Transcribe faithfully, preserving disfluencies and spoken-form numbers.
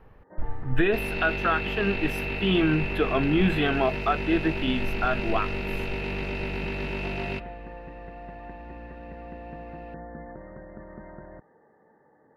This attraction is themed to a museum of activities and wax.